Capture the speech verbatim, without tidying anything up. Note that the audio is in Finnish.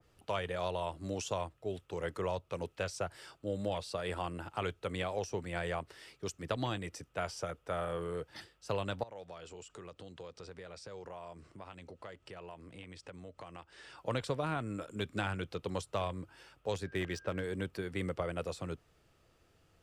taideala, musa, kulttuuri kyllä ottanut tässä muun muassa ihan älyttömiä osumia ja just mitä mainitsit tässä, että sellainen varovaisuus kyllä tuntuu, että se vielä seuraa vähän niin kuin kaikkialla ihmisten mukana. Onneksi on vähän nyt nähnyt tuommoista positiivista, nyt viime päivinä tässä on nyt